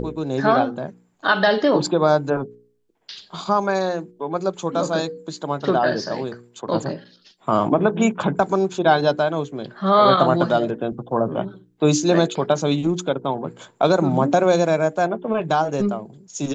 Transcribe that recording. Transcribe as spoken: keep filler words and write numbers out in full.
कोई कोई नहीं भी हाँ डालता है। आप डालते हो? उसके बाद हाँ मैं मतलब छोटा सा ओके, एक पीस टमाटर डाल छोटा सा देता हूँ, एक एक छोटा सा। ओके। हाँ मतलब कि खट्टापन फिर आ जाता है ना उसमें, अगर हाँ वो टमाटर है। डाल देते हैं तो थोड़ा सा, तो इसलिए मैं राइट। छोटा सा यूज करता हूँ। बट अगर हम्म मटर वगैरह रहता है ना तो मैं डाल देता हम्म। हूँ